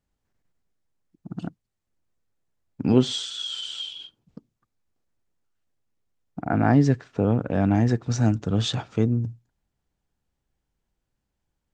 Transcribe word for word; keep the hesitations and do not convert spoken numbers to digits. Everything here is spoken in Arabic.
بص، انا عايزك تر... انا عايزك مثلا ترشح فيلم